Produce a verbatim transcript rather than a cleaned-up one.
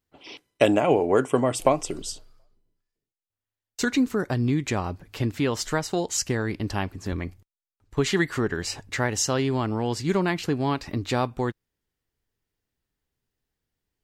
And now a word from our sponsors. Searching for a new job can feel stressful, scary, and time-consuming. Pushy recruiters try to sell you on roles you don't actually want, and job boards